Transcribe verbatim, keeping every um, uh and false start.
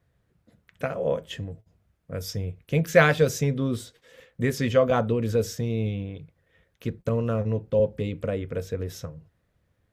Tá ótimo. Assim, quem que você acha assim dos desses jogadores assim que estão no top aí para ir para a seleção?